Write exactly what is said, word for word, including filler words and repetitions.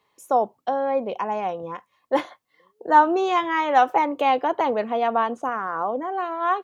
ศพเอย หรืออะไรอย่างเงี้ย แล้ว แล้วมียังไง แล้วแฟนแกก็แต่งเป็นพยาบาลสาว น่ารัก